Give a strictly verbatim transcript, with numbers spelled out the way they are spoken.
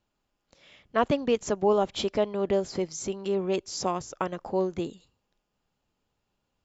nothing beats a bowl of Chicken Noodles with Zingy Red Sauce on a cold day